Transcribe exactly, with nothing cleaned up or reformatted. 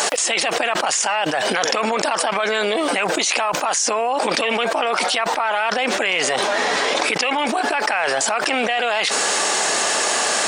Sexta-feira passada, nós, todo mundo estava trabalhando, né, o fiscal passou, com todo mundo falou que tinha parado a empresa, que todo mundo foi para casa, só que não deram o resto.